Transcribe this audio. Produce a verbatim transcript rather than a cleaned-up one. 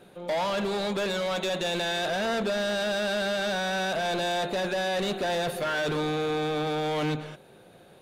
قالوا بل وجدنا آباءنا كذلك يفعلون